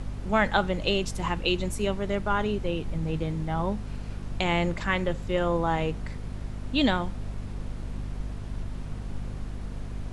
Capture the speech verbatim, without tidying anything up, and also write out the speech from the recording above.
weren't of an age to have agency over their body, they and they didn't know, and kind of feel like, you know,